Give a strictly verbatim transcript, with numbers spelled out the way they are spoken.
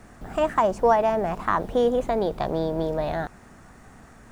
ให้ใครช่วยได้ไหมถามพี่ที่สนิทแต่มีมีไหมอ่ะ